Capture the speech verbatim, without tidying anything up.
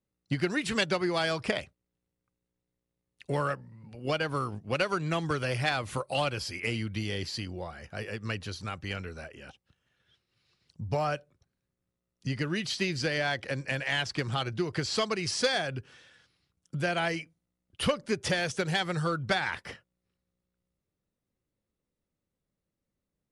You can reach them at W I L K or whatever whatever number they have for Audacy, A U D A C Y. I, it might just not be under that yet. But you can reach Steve Zayak and, and ask him how to do it, because somebody said that I took the test and haven't heard back.